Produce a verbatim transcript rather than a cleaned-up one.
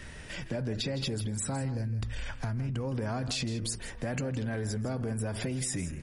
that the church has been silent amid all the hardships that ordinary Zimbabweans are facing.